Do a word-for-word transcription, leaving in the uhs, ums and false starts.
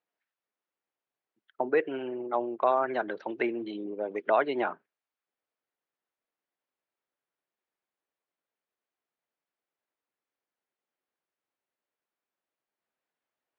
Không biết, ừm, ông có nhận được thông tin gì về việc đó chưa nhỉ?